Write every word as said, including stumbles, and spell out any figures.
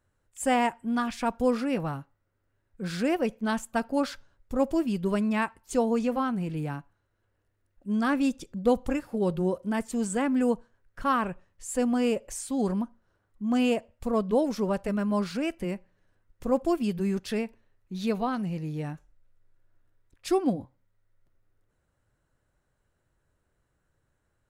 Це наша пожива. Живить нас також проповідування цього Євангелія. Навіть до приходу на цю землю кар семи сурм ми продовжуватимемо жити, проповідуючи Євангеліє. Чому?